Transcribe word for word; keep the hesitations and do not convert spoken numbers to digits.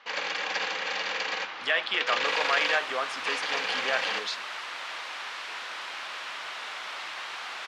Jaiki eta ondoko mahaira joan zitzaizkion kideak ihes.